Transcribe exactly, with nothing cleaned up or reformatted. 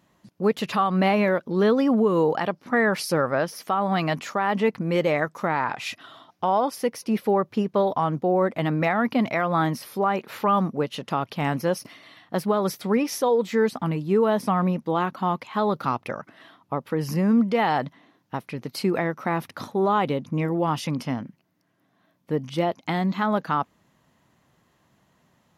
Wichita Mayor Lily Wu at a prayer service following a tragic midair crash. All sixty-four people on board an American Airlines flight from Wichita, Kansas, as well as three soldiers on a U S. Army Black Hawk helicopter, are presumed dead after the two aircraft collided near Washington. The jet and helicopter